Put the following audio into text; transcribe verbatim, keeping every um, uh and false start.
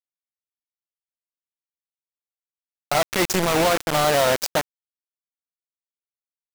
Uh, Katie, my wife and I are expecting